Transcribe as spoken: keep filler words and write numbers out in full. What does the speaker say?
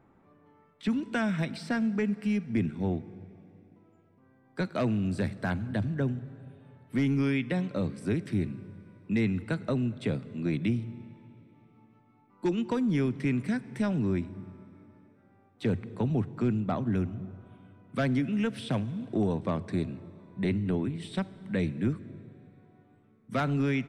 Chúng ta hãy sang bên kia biển hồ. Các ông giải tán đám đông, vì người đang ở dưới thuyền, nên các ông chở người đi. Cũng có nhiều thuyền khác theo người. Chợt có một cơn bão lớn, và những lớp sóng ùa vào thuyền đến nỗi sắp đầy nước. Và người